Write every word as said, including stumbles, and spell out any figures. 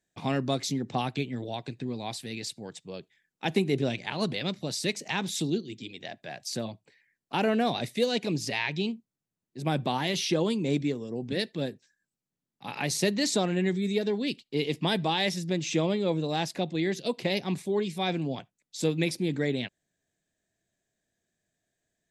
a hundred bucks in your pocket and you're walking through a Las Vegas sports book, I think they'd be like, Alabama plus six? Absolutely give me that bet. So I don't know. I feel like I'm zagging. Is my bias showing? Maybe a little bit, but I said this on an interview the other week. If my bias has been showing over the last couple of years, okay, I'm forty-five and one. So it makes me a great analyst.